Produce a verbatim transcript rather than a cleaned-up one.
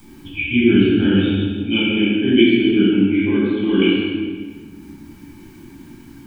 Cheever's first, though he had previously written short stories.